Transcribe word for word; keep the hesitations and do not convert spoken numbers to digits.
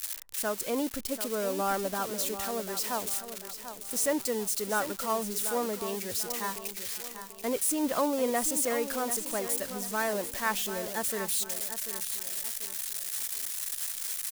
felt any particular alarm about Mister Tulliver's health. The symptoms did not recall his former dangerous attack, and it seemed only a necessary consequence that his violent passion and effort of